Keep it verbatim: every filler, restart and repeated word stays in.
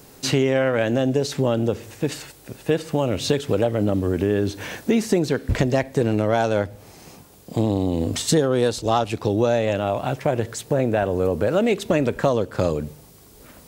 here, and then this one, the fifth, fifth one or sixth, whatever number it is. These things are connected in a rather mm, serious, logical way, and I'll, I'll try to explain that a little bit. Let me explain the color code.